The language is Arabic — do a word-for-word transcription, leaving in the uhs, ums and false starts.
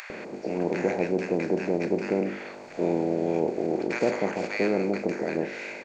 ومربحة جدا جدا جدا و- و- وتافهة حرفيا ممكن تعملها.